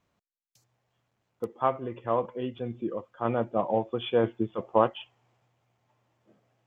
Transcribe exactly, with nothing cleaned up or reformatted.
The Public Health Agency of Canada also shares this approach.